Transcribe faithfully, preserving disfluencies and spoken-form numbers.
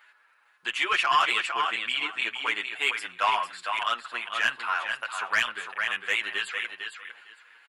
The Jewish audience would have immediately equated pigs and dogs to the unclean Gentiles that surrounded and invaded Israel.